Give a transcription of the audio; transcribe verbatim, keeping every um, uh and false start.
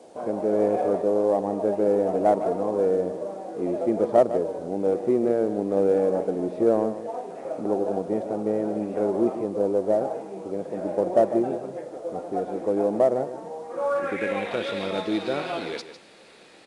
Gente, de, sobre todo amantes de, del arte, ¿no? De, y distintos artes, el mundo del cine, el mundo de la televisión. Luego, como tienes también Red Wifi en todo el local, tú tienes con tu portátil, nos pides el código en barra y tú te conectas de forma gratuita y ves.